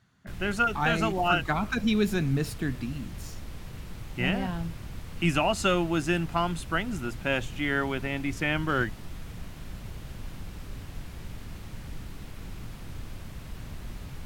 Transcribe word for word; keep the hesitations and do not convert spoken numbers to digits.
There's a there's I a lot. I forgot that he was in Mister Deeds. Yeah. yeah. He's also was in Palm Springs this past year with Andy Samberg.